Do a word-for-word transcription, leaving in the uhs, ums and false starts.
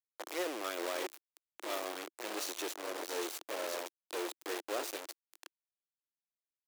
in my life, um, and this is just one of those uh, those great blessings.